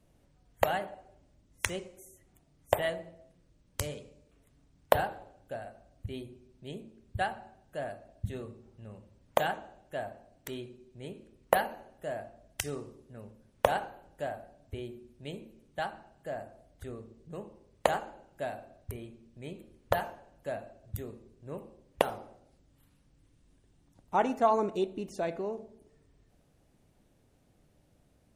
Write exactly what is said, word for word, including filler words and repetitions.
five, six, seven, eight. Takabimi, takajunu, takabimi, takajunu, takabimi, takajunu, takabimi, takajunu. Adi Talam eight beat cycle.